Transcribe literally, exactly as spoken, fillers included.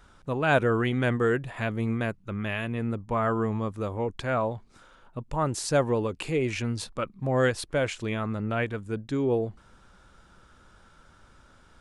The latter remembered having met the man in the barroom of the hotel upon several occasions, but more especially on the night of the duel.